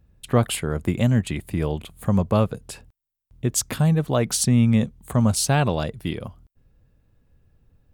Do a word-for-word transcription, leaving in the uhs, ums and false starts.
structure of the energy field from above it. It's kind of like seeing it from a satellite view.